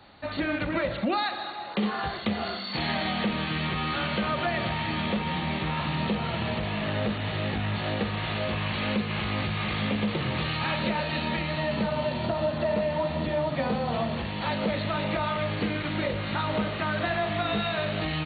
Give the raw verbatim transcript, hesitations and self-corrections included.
To the bridge. What?